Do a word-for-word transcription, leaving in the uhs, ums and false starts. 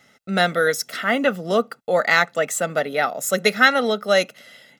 members kind of look or act like somebody else. Like, they kind of look like